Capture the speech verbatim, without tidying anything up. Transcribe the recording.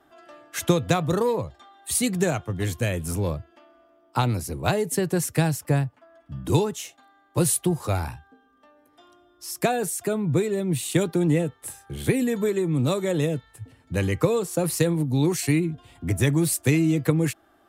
что добро всегда побеждает зло. А называется эта сказка «Дочь пастуха». Сказкам былям счету нет, жили-были много лет, далеко совсем в глуши, где густые камыши.